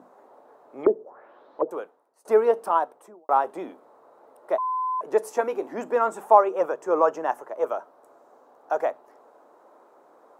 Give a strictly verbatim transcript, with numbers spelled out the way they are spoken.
What's the word? Stereotype to what I do. Okay, just show me again. Who's been on safari ever to a lodge in Africa? Ever? Okay.